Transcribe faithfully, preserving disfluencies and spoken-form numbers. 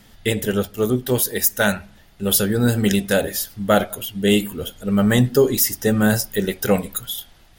Entre los productos están los aviones militares, barcos, vehículos, armamento y sistemas electrónicos.